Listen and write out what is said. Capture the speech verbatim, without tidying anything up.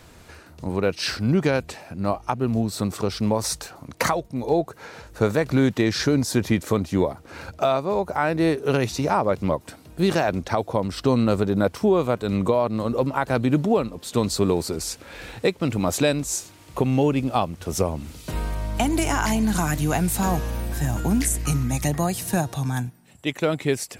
Und wo das schnüggert nach Abelmus und frischen Most und Kauken auch verwecklöt die schönste Zeit von Jahr. Aber auch eine richtig Arbeit mockt. Wir reden taukom Stunden über die Natur, was in Gordon und um Acker bei den Buren ob Stunden so los ist. Ich bin Thomas Lenz, kommodigen Abend zusammen. N D R eins Radio M V, für uns in Meckelburg-Vorpommern. Die Klönkist